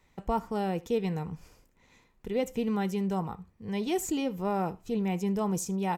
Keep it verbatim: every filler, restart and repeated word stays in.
пахло Кевином. Привет фильму «Один дома». Но если в фильме «Один дома» семья